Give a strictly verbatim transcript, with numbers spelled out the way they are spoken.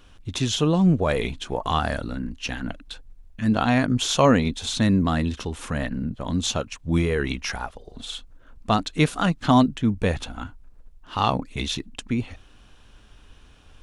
It is a long way to Ireland, Janet, and I am sorry to send my little friend on such weary travels. But if I can't do better, how is it to be helped?